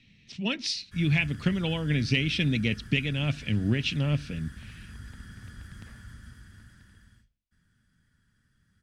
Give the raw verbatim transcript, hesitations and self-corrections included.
Once you have a criminal organization that gets big enough and rich enough and